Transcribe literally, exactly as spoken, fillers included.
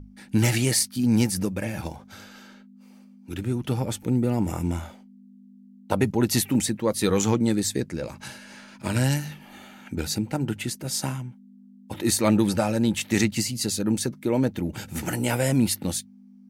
Nevěstí nic dobrého. Kdyby u toho aspoň byla máma. Ta by policistům situaci rozhodně vysvětlila. Ale byl jsem tam dočista sám. Od Islandu vzdálený čtyři tisíce sedm set kilometrů v mrňavé místnosti.